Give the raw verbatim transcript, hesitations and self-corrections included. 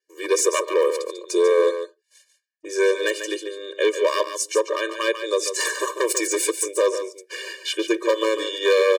wie das dann abläuft. Und äh, diese nächtlichen elf Uhr abends Jog-Einheiten, dass ich auf diese vierzehntausend Schritte komme, die, äh,